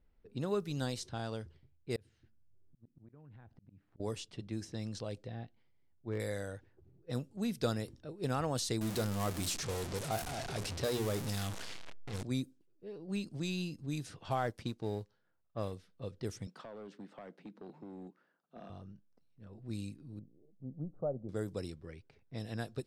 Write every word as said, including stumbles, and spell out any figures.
You know what would be nice, Tyler, if we don't have to be forced to do things like that, where, and we've done it, you know, I don't want to say we've done an Our Beach Troll, but I, I, I can tell you right now, you know, we, we, we, we've hired people of, of different colors. We've hired people who, um, you know, we, we, we try to give everybody a break. And, and I, but